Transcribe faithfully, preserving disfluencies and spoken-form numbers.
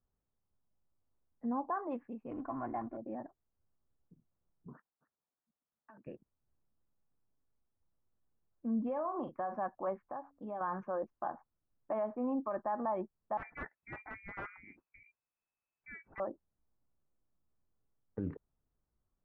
No tan difícil como la anterior. Ok. Llevo mi casa a cuestas y avanzo despacio, pero sin importar la distancia.